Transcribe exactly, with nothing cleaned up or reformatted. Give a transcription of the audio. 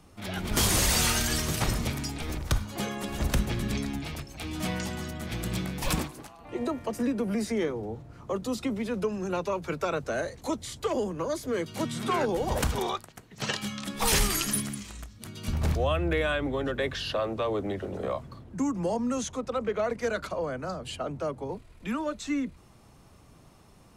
एकदम पतली दुबली सी है वो, और तू उसके पीछे दुम हिलाता फिरता रहता है। कुछ तो हो ना उसमें, कुछ तो हो। One day I'm going to take Shanta with me to New York. Dude, mom ने उसको इतना बिगाड़ के रखा हुआ है ना शांता को। Do you know what she